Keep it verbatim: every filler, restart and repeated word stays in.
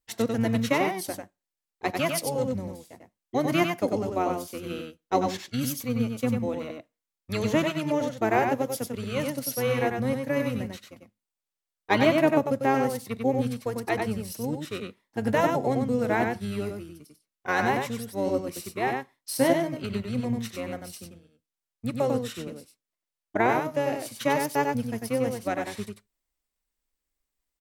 Что-то намечается?» Отец улыбнулся. Он редко улыбался ей, а уж искренне тем более. Неужели не может порадоваться приезду своей родной кровиночки? Аллегра попыталась припомнить хоть один случай, когда бы он был рад ее видеть, а она чувствовала бы себя ценным и любимым членом семьи. Не получилось. Правда, сейчас так не хотелось ворошить